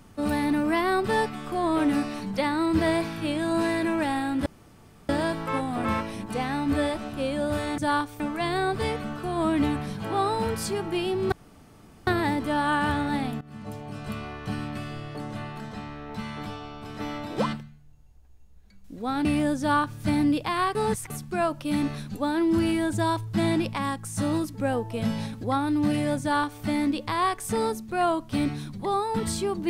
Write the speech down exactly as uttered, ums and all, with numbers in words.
And around the corner, down the hill and around the corner, down the hill and off around the corner. Won't you be my, my darling? One wheel's off and the axle's broken. One wheel's off and the axle's broken. One wheel's off and the axle's broken. Won't you be